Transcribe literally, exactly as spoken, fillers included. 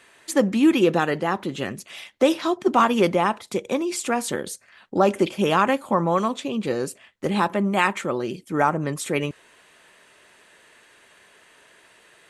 The beauty about adaptogens, they help the body adapt to any stressors, like the chaotic hormonal changes that happen naturally throughout a menstruating